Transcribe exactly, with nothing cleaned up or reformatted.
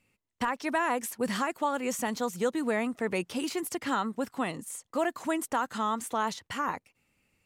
Pack your bags with high-quality essentials you'll be wearing for vacations to come with Quince. Go to quince dot com slash pack